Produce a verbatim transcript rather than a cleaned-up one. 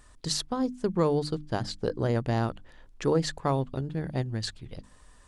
Despite the rolls of dust that lay about, Joyce crawled under and rescued it.